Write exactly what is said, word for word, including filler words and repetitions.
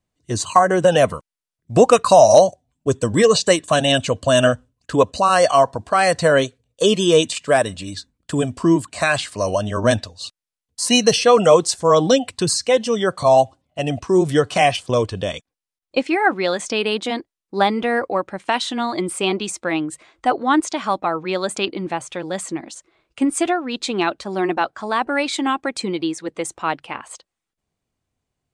is harder than ever. Book a call with the Real Estate Financial Planner to apply our proprietary eighty-eight strategies to improve cash flow on your rentals. See the show notes for a link to schedule your call and improve your cash flow today. If you're a real estate agent, lender, or professional in Sandy Springs that wants to help our real estate investor listeners, consider reaching out to learn about collaboration opportunities with this podcast.